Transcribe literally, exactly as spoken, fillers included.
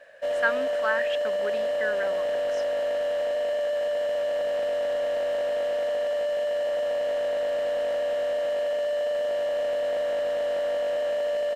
Some flash of witty irrelevance.